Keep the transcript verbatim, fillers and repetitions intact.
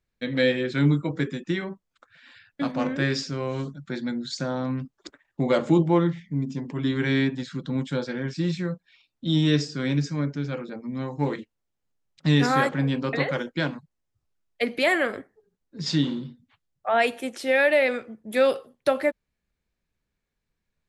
me, soy muy competitivo. Aparte Ujú. de eso, pues me gusta mm, jugar fútbol. En mi tiempo libre disfruto mucho de hacer ejercicio y estoy en este momento desarrollando un nuevo hobby. Eh, estoy Ay, aprendiendo a ¿cuál tocar el es? piano. El piano. Sí, Ay, qué chévere. Yo toqué